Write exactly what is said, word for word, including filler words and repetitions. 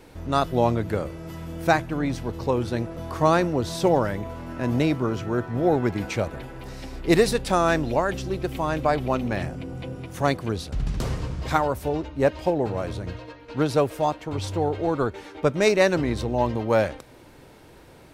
Not long ago, factories were closing, crime was soaring, and neighbors were at war with each other. It is a time largely defined by one man, Frank Rizzo. Powerful yet polarizing, Rizzo fought to restore order, but made enemies along the way.